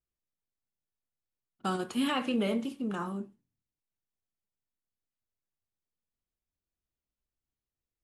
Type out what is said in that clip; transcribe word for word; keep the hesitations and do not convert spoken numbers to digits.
Ờ, thế hai phim đấy em thích phim nào hơn?